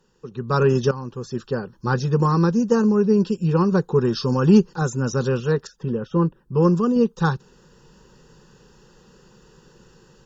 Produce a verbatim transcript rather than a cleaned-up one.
برای جهان توصیف کرد. مجید محمدی در مورد اینکه ایران و کره شمالی از نظر رکس تیلرسون به عنوان یک تهدید